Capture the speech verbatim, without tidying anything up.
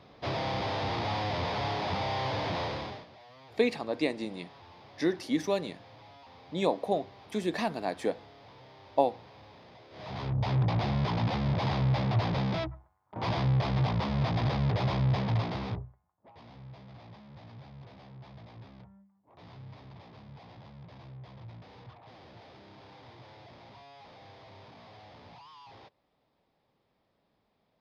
非常的惦记你，直提说你，你有空就去看看他去。哦。